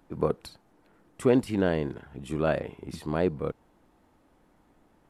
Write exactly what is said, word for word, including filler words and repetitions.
But twenty-ninth of July is my birthday.